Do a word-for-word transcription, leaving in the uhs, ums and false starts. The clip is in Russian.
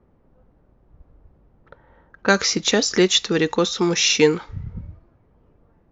как сейчас лечат варикоз у мужчин